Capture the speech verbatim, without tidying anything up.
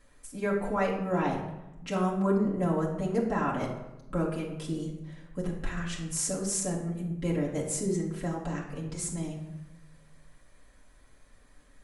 You're quite right. John wouldn't know a thing about it, broke in Keith, with a passion so sudden and bitter that Susan fell back in dismay.